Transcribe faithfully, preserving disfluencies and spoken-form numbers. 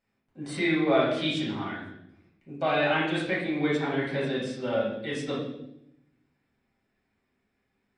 To uh, Kishin Hunter, but I'm just picking Witch Hunter because it's the it's the